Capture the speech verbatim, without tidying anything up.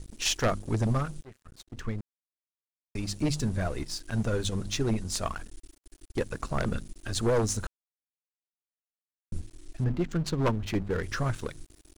struck with a marked difference between these eastern valleys and those on the Chilean side, yet the climate, as well as the and the difference of longitude very trifling,